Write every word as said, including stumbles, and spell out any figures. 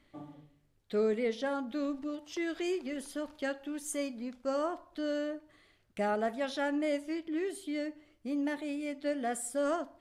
Tous les gens de Bourturie sortirent tous du porte, car la Vierge jamais vu de leurs yeux une mariée de la sorte.